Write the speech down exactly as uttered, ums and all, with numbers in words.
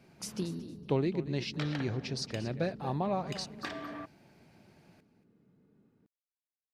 Tolik dnešní Jihočeské nebe a malá ex...